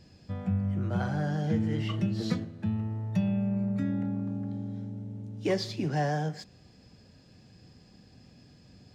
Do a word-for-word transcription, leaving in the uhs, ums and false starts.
in my visions. Yes, you have.